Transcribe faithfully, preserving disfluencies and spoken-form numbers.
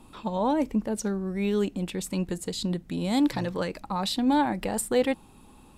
Oh, I think that's a really interesting position to be in, kind of like Ashima, our guest later.